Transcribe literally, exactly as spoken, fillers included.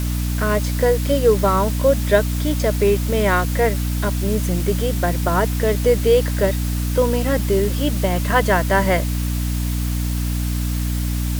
आजकल के युवाओं को ड्रग की चपेट में आकर अपनी जिंदगी बर्बाद करते देखकर तो मेरा दिल ही बैठा जाता है।